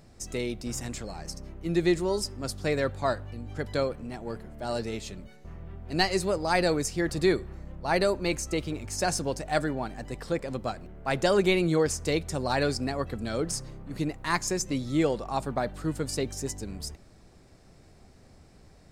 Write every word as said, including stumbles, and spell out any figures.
Stay decentralized. Individuals must play their part in crypto network validation. And that is what Lido is here to do. Lido makes staking accessible to everyone at the click of a button. By delegating your stake to Lido's network of nodes, you can access the yield offered by proof-of-stake systems.